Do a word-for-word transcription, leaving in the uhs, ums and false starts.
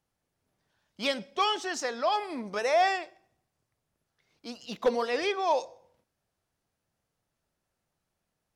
Y entonces el hombre, y, y como le digo,